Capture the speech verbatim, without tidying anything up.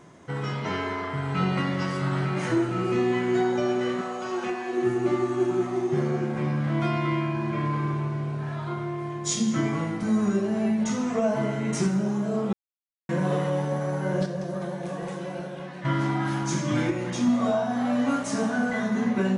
จะเปลี่ยนทุกอย่างว่าเธอนั้นเป็น